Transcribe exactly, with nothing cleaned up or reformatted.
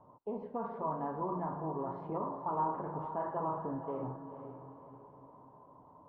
És bessona d'una població a l'altre costat de la frontera.